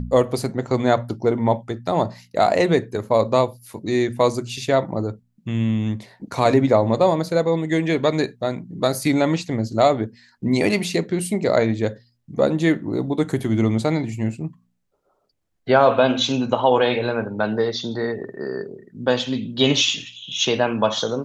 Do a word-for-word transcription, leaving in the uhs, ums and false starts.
örtbas etmek adına yaptıkları bir muhabbetti ama ya elbette fa- daha f- e, fazla kişi şey yapmadı. Hmm, kale bile almadı ama mesela ben onu görünce ben de ben ben sinirlenmiştim mesela abi. Niye öyle bir şey yapıyorsun ki ayrıca? Bence e, bu da kötü bir durum. Sen ne düşünüyorsun? Ya ben şimdi daha oraya gelemedim. Ben de şimdi e, ben şimdi geniş şeyden başladım.